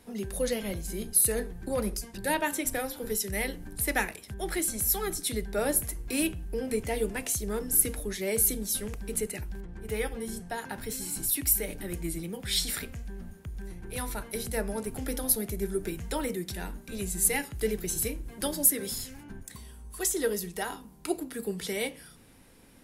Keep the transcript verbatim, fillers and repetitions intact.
les projets réalisés, seuls ou en équipe. Dans la partie expérience professionnelle, c'est pareil. On précise son intitulé de poste et on détaille au maximum ses projets, ses missions, et cetera. Et d'ailleurs, on n'hésite pas à préciser ses succès avec des éléments chiffrés. Et enfin, évidemment, des compétences ont été développées dans les deux cas, il est nécessaire de les préciser dans son C V. Voici le résultat, beaucoup plus complet.